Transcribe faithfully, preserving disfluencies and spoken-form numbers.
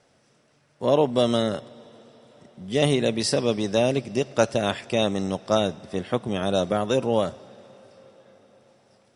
وربما جهل بسبب ذلك دقة أحكام النقاد في الحكم على بعض الرواة.